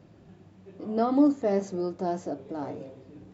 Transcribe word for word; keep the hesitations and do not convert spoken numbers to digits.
Normal fares will thus apply.